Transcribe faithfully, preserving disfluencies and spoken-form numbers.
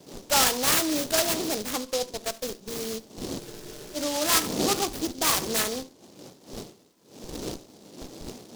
ก่อนหน้านี้ก็ยังเห็นทำตัวปกติดีรู้ล่ะว่าเขาคิดแบบนั้น